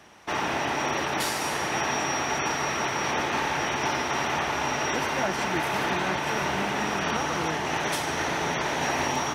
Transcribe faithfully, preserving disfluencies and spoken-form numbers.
This guy should be fucking